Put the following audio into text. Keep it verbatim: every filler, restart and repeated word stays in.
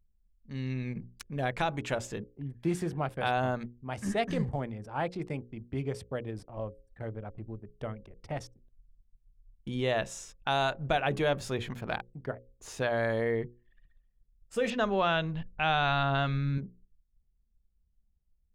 Mm, no, it can't be trusted. This is my first um, point. My second point is I actually think the biggest spreaders of COVID are people that don't get tested. Yes, uh, but I do have a solution for that. Great. So solution number one, um,